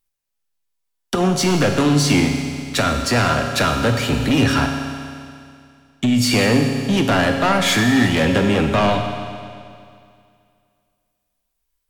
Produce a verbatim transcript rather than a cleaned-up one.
东京的东西涨价涨得挺厉害，以前一百八十日元的面包